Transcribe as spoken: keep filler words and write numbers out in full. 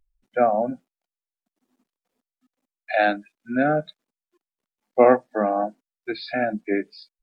down and not far from the sandpits.